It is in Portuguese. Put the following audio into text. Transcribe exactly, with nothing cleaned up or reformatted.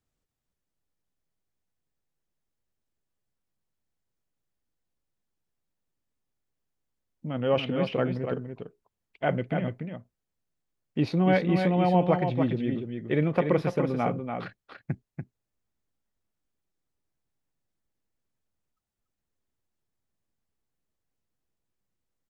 Mano, eu acho que não estraga o monitor. É a minha opinião. É a minha opinião. Isso não é, isso não é uma placa de vídeo, amigo. Ele não está processando nada.